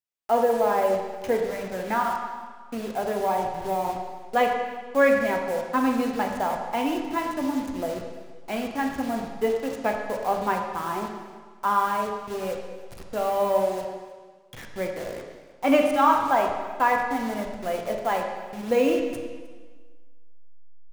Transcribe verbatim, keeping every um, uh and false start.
otherwise triggering or not be otherwise wrong. Like, for example, I'm going to use myself. Anytime someone's late, anytime someone's disrespectful of my time, I get so triggered. And it's not like five, ten minutes late. It's like late